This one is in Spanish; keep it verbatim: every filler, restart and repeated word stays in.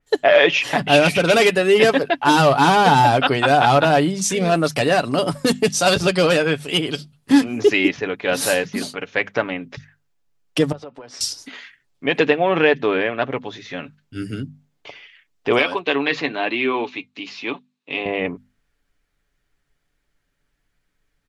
Además, perdona que te diga, pero... Ah, ah, cuidado, ahora ahí sí me van a callar, ¿no? ¿Sabes lo que voy a decir? Sí, sé lo que vas a decir perfectamente. ¿Qué pasó, pues? Mira, te tengo un reto, ¿eh? Una proposición. Ujú. Te voy A a ver. contar un escenario ficticio. eh,